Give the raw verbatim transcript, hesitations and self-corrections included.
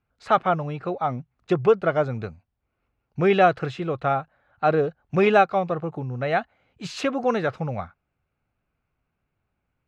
साफा नङैखौ आं जोबोद रागा जोंदों। मैला थोरसि-लथा आरो मैला काउन्टारफोरखौ नुनाया इसेबो गनायजाथाव नङा!